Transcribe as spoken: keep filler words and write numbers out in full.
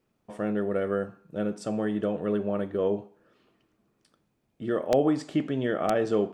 friend or whatever, and it's somewhere you don't really want to go, you're always keeping your eyes open